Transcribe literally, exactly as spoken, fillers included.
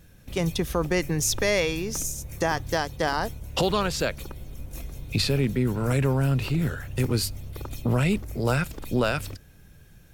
Into forbidden space, dot, dot, dot. Hold on a sec. He said he'd be right around here. It was right, left, left,